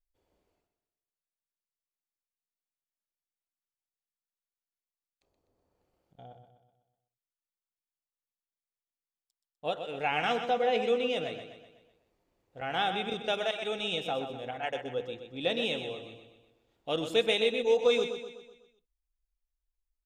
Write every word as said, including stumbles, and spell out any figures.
और राणा उतना बड़ा हीरो नहीं है भाई, राणा अभी भी उतना बड़ा हीरो नहीं है साउथ में, राणा डग्गुबाती विलन ही है वो अभी। और उससे पहले भी वो कोई